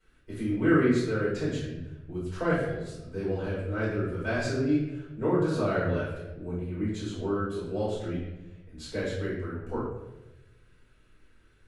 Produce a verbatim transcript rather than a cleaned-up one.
If he wearies their attention with trifles, they will have neither vivacity nor desire left when he reaches words of Wall Street and skyscraper report.